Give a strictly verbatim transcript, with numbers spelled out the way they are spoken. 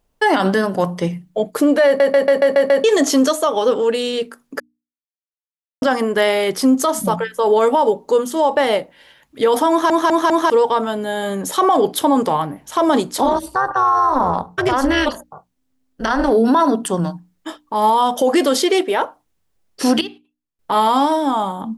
생각이 안 되는 것 같아. 어, 근데 여기는 진짜 싸거든. 우리 장인데 진짜 싸. 어. 그래서 월화목금 수업에 여성 한 한 한 들어가면은 사만 오천 원도 안 해. 사만 이천 원. 어, 싸다. 하긴 진짜 나는, 싸. 나는 오만 오천 원. 아, 거기도 시립이야? 구립? 아.